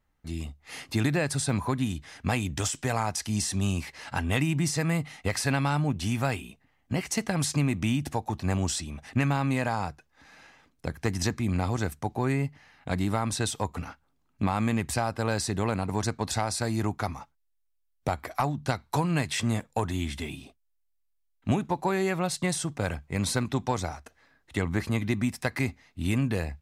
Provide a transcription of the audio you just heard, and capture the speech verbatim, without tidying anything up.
Ti lidé, co sem chodí, mají dospělácký smích a nelíbí se mi, jak se na mámu dívají. Nechci tam s nimi být, pokud nemusím. Nemám je rád. Tak teď dřepím nahoře v pokoji a dívám se z okna. Máminy přátelé si dole na dvoře potřásají rukama. Pak auta konečně odjíždějí. Můj pokoj je vlastně super, jen jsem tu pořád. Chtěl bych někdy být taky jinde,